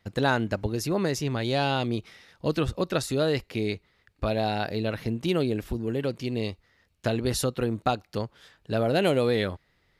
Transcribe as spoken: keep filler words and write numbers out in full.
Atlanta, porque si vos me decís Miami, otros, otras ciudades que para el argentino y el futbolero tiene tal vez otro impacto, la verdad no lo veo.